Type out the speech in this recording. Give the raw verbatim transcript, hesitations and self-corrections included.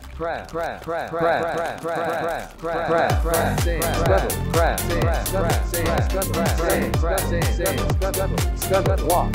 crab, crab, crab, crab, crab, crab, crab, crab, crab, crab, scuttle, crab, crab, scuttle, crab, scuttle, crab, scuttle, walk,